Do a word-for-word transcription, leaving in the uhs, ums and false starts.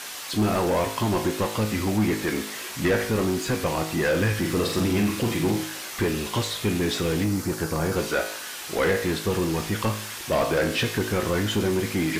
أسماء وأرقام بطاقات هوية لأكثر من سبعة آلاف فلسطيني قتلوا في القصف الإسرائيلي في قطاع غزة. ويأتي إصدار الوثيقة بعد أن شكك الرئيس الأمريكي